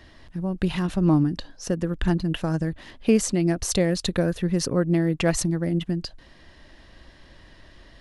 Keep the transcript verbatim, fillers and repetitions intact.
"I won't be half a moment," said the repentant father, hastening upstairs to go through his ordinary dressing arrangement.